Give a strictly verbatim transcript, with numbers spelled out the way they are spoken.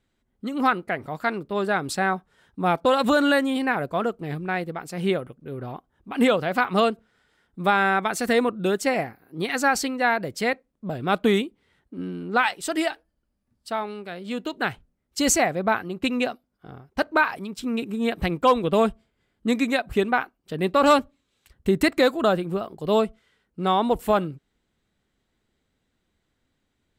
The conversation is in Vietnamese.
những hoàn cảnh khó khăn của tôi ra làm sao, và tôi đã vươn lên như thế nào để có được ngày hôm nay, thì bạn sẽ hiểu được điều đó. Bạn hiểu Thái Phạm hơn. Và bạn sẽ thấy một đứa trẻ nhẽ ra sinh ra để chết bởi ma túy lại xuất hiện trong cái YouTube này, chia sẻ với bạn những kinh nghiệm à, thất bại, những kinh nghiệm thành công của tôi, những kinh nghiệm khiến bạn trở nên tốt hơn. Thì thiết kế cuộc đời thịnh vượng của tôi, nó một phần